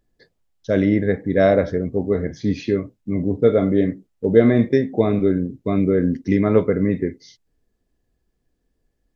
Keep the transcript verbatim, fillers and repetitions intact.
salir, respirar, hacer un poco de ejercicio. Nos gusta también, obviamente, cuando el, cuando el clima lo permite.